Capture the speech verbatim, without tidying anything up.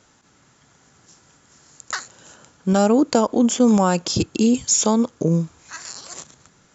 наруто удзумаки и сон у